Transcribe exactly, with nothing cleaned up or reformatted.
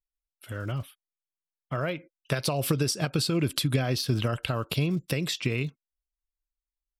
Fair enough. All right. That's all for this episode of Two Guys to the Dark Tower Came. Thanks, Jay.